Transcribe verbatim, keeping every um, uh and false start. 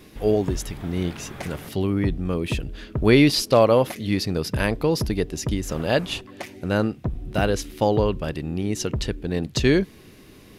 all these techniques in a fluid motion, where you start off using those ankles to get the skis on edge, and then that is followed by the knees are tipping in too.